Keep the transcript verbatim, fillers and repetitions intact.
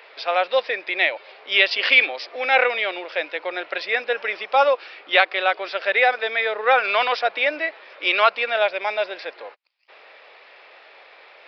A las doce en Tineo, y exigimos una reunión urgente con el presidente del Principado, ya que la Consejería de Medio Rural no nos atiende y no atiende las demandas del sector.